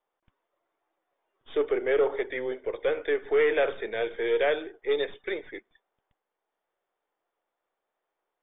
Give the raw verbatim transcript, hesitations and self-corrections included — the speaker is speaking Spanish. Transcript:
Su primer objetivo importante fue el Arsenal Federal en Springfield.